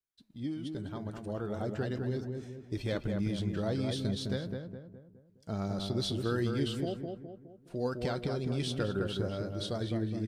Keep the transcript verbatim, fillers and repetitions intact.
used and how much water to hydrate it with if you happen to be using dry yeast instead. Uh, so this is very useful for calculating yeast starters, uh, the size of your